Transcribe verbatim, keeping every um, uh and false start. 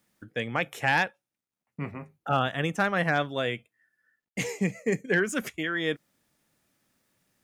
thing. My cat, mm-hmm. uh, anytime I have like, there's a period